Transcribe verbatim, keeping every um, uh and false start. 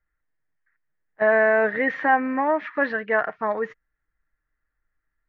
Euh, récemment, je crois que j'ai regardé, enfin aussi